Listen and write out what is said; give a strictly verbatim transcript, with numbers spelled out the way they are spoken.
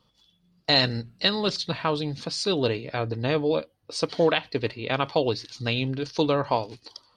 An enlisted housing facility at the Naval Support Activity Annapolis is named Fuller Hall.